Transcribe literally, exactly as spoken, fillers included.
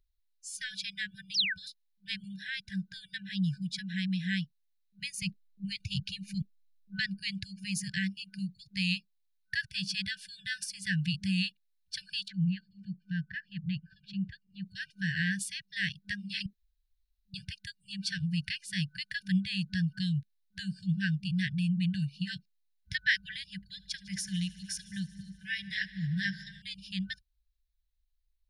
South China Morning Post ngày hai tháng tư năm hai nghìn không trăm hai mươi hai. Biên dịch Nguyễn Thị Kim Phụng. Bản quyền thuộc về dự án nghiên cứu quốc tế. Các thể chế đa phương đang suy giảm vị thế, trong khi chủ nghĩa khu vực và các hiệp định không chính thức như Quad và a sê e pê lại tăng nhanh. Những thách thức nghiêm trọng về cách giải quyết các vấn đề toàn cầu, từ khủng hoảng tị nạn đến biến đổi khí hậu. Thất bại của Liên Hiệp Quốc trong việc xử lý cuộc xâm lược Ukraine của Nga không nên khiến bất